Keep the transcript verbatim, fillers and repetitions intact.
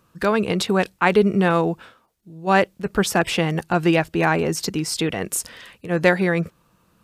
Going into it, I didn't know what the perception of the F B I is to these students. You know, they're hearing